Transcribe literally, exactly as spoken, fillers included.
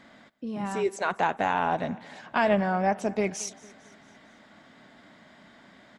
Yeah. See, it's not that bad. And I don't know, that's a big